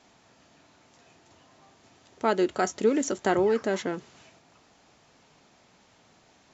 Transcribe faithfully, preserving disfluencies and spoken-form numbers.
падают кастрюли со второго этажа